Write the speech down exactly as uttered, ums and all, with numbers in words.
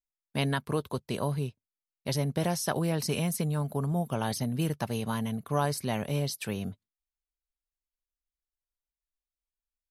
Menna prutkutti ohi, ja sen perässä ujelsi ensin jonkun muukalaisen virtaviivainen Chrysler Airstream.